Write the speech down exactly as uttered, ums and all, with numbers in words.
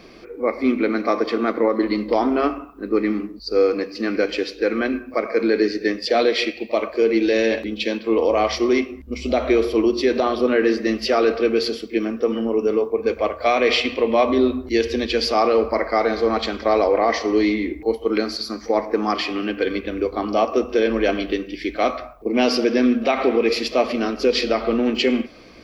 va fi implementată cel mai probabil din toamnă. Ne dorim să ne ținem de acest termen. Parcările rezidențiale și cu parcările din centrul orașului. Nu știu dacă e o soluție, dar în zonele rezidențiale trebuie să suplimentăm numărul de locuri de parcare și probabil este necesară o parcare în zona centrală a orașului. Costurile însă sunt foarte mari și nu ne permitem deocamdată. Terenul i-am identificat. Urmează să vedem dacă vor exista finanțări și dacă nu, în ce